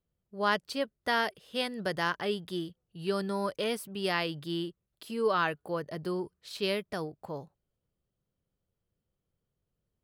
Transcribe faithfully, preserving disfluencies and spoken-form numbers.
ꯋꯥꯆꯦꯞꯇ ꯍꯦꯟꯕꯗ ꯑꯩꯒꯤ ꯌꯣꯅꯣ ꯑꯦꯁ ꯕꯤ ꯑꯥꯏꯒꯤ ꯀ꯭ꯌꯨ.ꯑꯥꯔ. ꯀꯣꯗ ꯑꯗꯨ ꯁ꯭ꯌꯔ ꯇꯧꯈꯣ꯫